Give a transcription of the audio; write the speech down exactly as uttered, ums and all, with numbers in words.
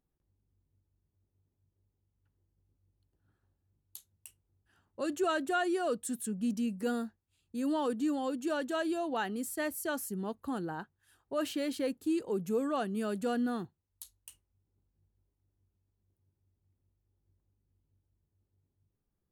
Ojú ọjọ́ yóò tutù gidi gan. Ìwọ̀n òdiwọ̀n ojú ọjọ́ yóò wà ní Celsius mọ́kànlá. Ó ṣeéṣe kí òjò rọ̀ ní ọjọ́ náà.